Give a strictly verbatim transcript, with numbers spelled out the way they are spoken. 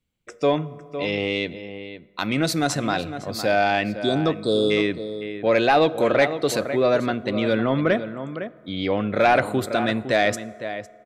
Eh, a mí no se me hace mal, o sea, entiendo que por el lado correcto se pudo haber mantenido el nombre y honrar justamente a este